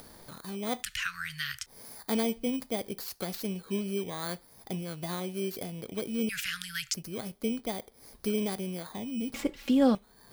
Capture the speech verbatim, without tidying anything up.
I love the power in that. And I think that expressing who you are and your values and what you and your family like to do, I think that doing that in your home makes it feel